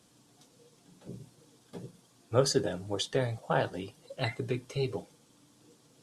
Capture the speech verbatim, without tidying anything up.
Most of them were staring quietly at the big table.